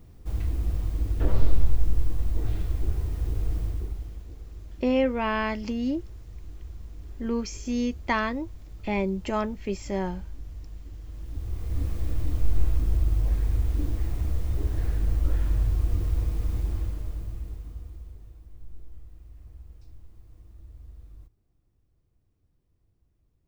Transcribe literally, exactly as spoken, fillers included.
A. Ramli, Lucy Tan, and John Fraser.